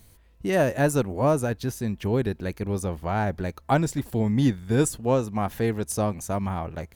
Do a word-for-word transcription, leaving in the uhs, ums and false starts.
Yeah, as it was, I just enjoyed it. Like it was a vibe. Like honestly, for me, this was my favorite song somehow. Like